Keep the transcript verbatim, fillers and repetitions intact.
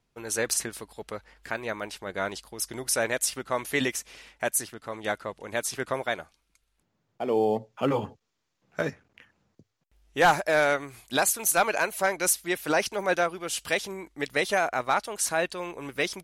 Eine Selbsthilfegruppe kann ja manchmal gar nicht groß genug sein. Herzlich willkommen Felix, herzlich willkommen Jakob und herzlich willkommen Rainer. Hallo. Hallo. Hi. Ja, ähm, lasst uns damit anfangen, dass wir vielleicht nochmal darüber sprechen, mit welcher Erwartungshaltung und mit welchem